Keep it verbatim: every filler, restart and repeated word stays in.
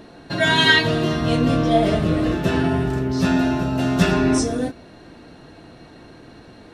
Rock in the dead.